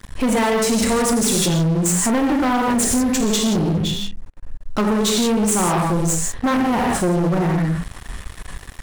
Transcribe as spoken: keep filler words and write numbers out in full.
His attitude towards Mister Jones had undergone a spiritual change, of which he himself was not yet fully aware.